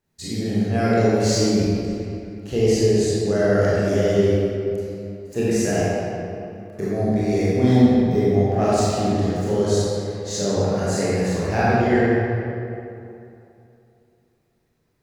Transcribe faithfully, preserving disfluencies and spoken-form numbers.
Even in America, we see cases where F D A thinks that it won't be a win, they won't prosecute to the fullest. So I'm not saying that's what happened here.